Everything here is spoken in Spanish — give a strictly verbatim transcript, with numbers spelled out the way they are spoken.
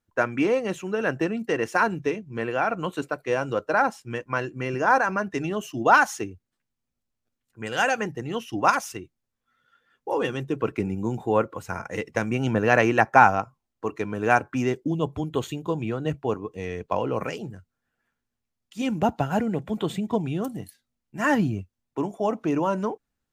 también es un delantero interesante. Melgar no se está quedando atrás. Melgar ha mantenido su base. Melgar ha mantenido su base. Obviamente porque ningún jugador, o sea, eh, también y Melgar ahí la caga, porque Melgar pide uno punto cinco millones por eh, Paolo Reina. ¿Quién va a pagar uno punto cinco millones? Nadie. Por un jugador peruano